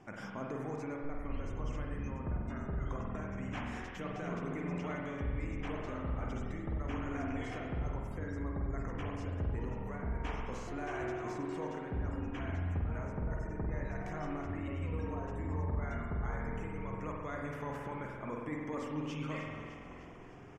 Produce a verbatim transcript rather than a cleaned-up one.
Underwater the platform that's what's trending on that. Got that beat, jumped out, looking on wide on me, got that. I just do what I wanna like most time. I got feds in my mind like a rocket. They don't rap or slide, I'm still talking and nothing back. And I was back to the guy that count my beat, you know what I do all right. I am the king of my block, but I ain't far from it. I'm a big boss, Ruchi Hut.